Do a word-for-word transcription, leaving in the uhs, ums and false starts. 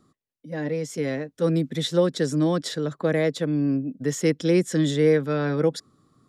Ja, res je. To ni prišlo čez noč. Lahko rečem, deset let sem že v Evropski